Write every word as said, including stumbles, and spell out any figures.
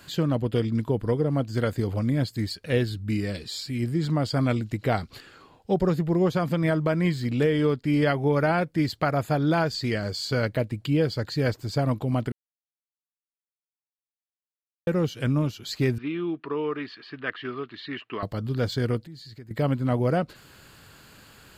από το ελληνικό πρόγραμμα της ραδιοφωνίας της ες μπι ες. Οι ειδήσεις μας αναλυτικά. Ο Πρωθυπουργός Άνθονι Αλμπανίζη λέει ότι η αγορά της παραθαλάσσιας κατοικίας αξίας τέσσερα κόμμα τρία ενός σχεδίου πρόωρης συνταξιοδότησής του. Απαντώντας σε ερωτήσεις σχετικά με την αγορά,